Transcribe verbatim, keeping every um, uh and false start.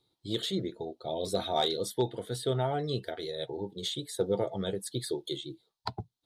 Jiří Vykoukal zahájil svou profesionální kariéru v nižších severoamerických soutěžích.